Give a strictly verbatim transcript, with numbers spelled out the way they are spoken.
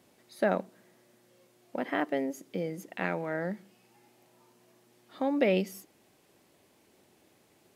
So what happens is our home base